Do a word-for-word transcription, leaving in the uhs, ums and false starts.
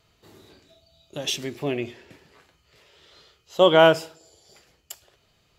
That should be plenty. So guys,